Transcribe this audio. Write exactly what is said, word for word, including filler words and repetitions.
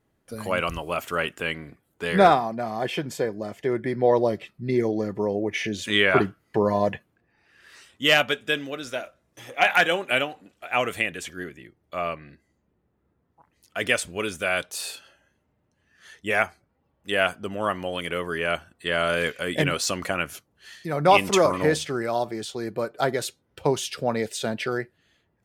thing. Quite on the left-right thing there. No, no, I shouldn't say left. It would be more like neoliberal, which is yeah. pretty broad. Yeah, but then what is that? I, I don't, I don't out of hand disagree with you. Um, I guess what is that? Yeah, yeah. The more I'm mulling it over, yeah, yeah. I, I, you and, know, some kind of, you know, not internal... throughout history, obviously, but I guess post twentieth century,